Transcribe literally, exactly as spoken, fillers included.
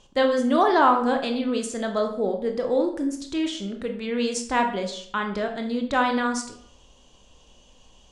There was no longer any reasonable hope that the old constitution could be re-established under a new dynasty.